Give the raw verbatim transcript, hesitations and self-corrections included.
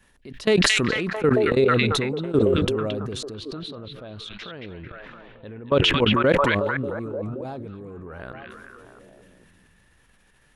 It takes from eight thirty a.m. until noon to ride this distance on a fast train, and in a much more direct line than the old wagon road ran.